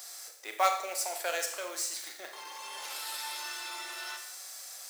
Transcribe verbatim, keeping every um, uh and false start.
T'es pas con sans faire exprès aussi.